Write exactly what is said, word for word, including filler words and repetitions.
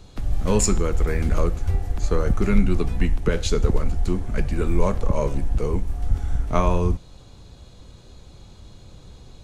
I also got rained out, so I couldn't do the big patch that I wanted to. I did a lot of it though. I'll